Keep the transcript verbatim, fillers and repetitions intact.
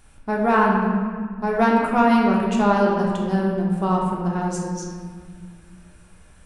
I ran. I ran crying like a child left alone and far from the houses.